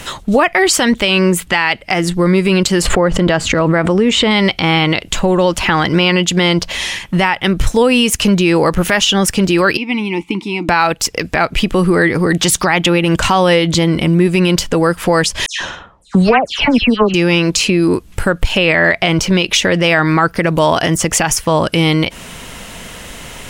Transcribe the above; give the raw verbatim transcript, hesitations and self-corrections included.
What are some things that, as we're moving into this fourth industrial revolution and total talent management, that employees can do or professionals can do, or even, you know, thinking about about people who are who are just graduating college and, and moving into the workforce? What can people be doing to prepare and to make sure they are marketable and successful in